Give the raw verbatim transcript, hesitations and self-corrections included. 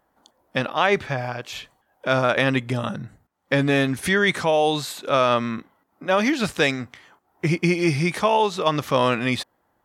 an eye patch, uh, and a gun. And then Fury calls. Um, now, here's the thing. He, he he calls on the phone and he